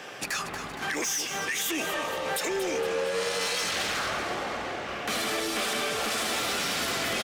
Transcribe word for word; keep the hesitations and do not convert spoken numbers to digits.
よし、行くぞ。